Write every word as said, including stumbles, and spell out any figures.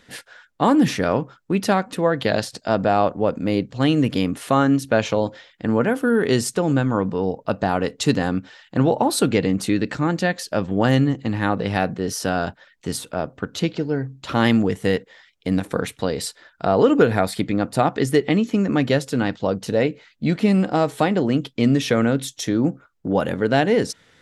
On the show, we talk to our guest about what made playing the game fun, special, and whatever is still memorable about it to them. And we'll also get into the context of when and how they had this uh, this uh, particular time with it in the first place. Uh, a little bit of housekeeping up top is that anything that my guest and I plug today, you can uh, find a link in the show notes to whatever that is.